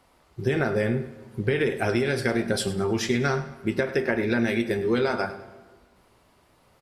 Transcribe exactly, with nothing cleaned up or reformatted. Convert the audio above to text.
Dena den, bere adierazgarritasun nagusiena bitartekari lana egiten duela da.